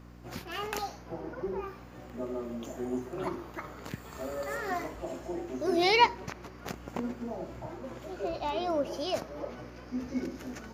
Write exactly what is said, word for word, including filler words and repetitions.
有鱼的，还有鱼。